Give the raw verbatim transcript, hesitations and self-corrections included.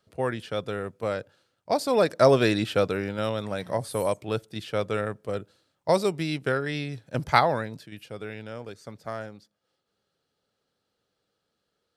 support each other, but also like elevate each other, you know, and like also uplift each other, but also be very empowering to each other, you know, like sometimes